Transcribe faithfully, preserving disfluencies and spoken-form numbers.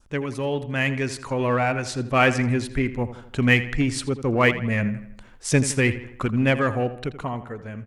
There was old Mangus Coloradus advising his people to make peace with the white men, since they could never hope to conquer them.